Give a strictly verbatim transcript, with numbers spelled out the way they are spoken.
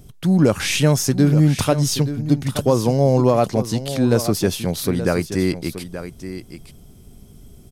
pour tous leurs chiens. C'est devenu une tradition depuis trois ans en Loire-Atlantique. L'association Solidarité et